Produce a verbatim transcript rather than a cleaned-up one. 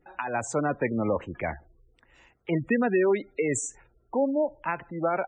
a la zona tecnológica. El tema de hoy es cómo activar